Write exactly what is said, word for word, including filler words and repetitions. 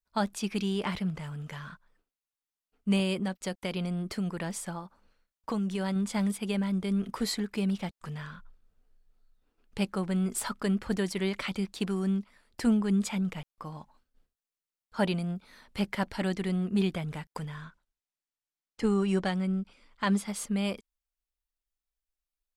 어찌 그리 아름다운가. 내 넓적다리는 둥글어서 공기환 장색에 만든 구슬꿰미 같구나. 배꼽은 섞은 포도주를 가득히 부은 둥근 잔 같고, 허리는 백합화로 두른 밀단 같구나. 두 유방은 암사슴의